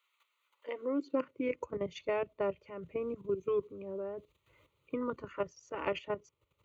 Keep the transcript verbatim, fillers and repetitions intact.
امروز وقتی یک کنشگر در کمپینی حضور می‌یابد، این متخصص ارشد